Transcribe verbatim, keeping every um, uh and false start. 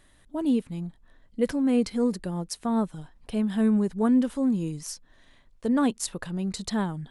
One evening, little Maid Hildegard's father came home with wonderful news. The knights were coming to town.